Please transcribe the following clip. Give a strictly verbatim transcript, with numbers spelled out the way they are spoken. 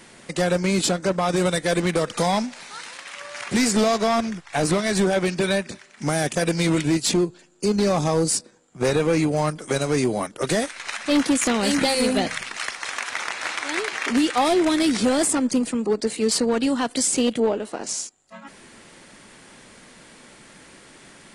Academy, shankar mahadevan academy dot com. Please log on. As long as you have internet, my academy will reach you in your house, wherever you want, whenever you want. Okay? Thank you so much. Thank you. Well, we all want to hear something from both of you. So what do you have to say to all of us?